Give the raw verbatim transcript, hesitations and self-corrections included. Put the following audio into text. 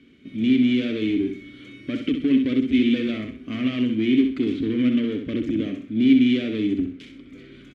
நீ நீயாக இரு. பட்டுப்போல் பருத்தி இல்லைதான், ஆனாலும் வெயிலுக்கு சுகமென்னவோ பருத்தி தான். நீ நீயாக இரு.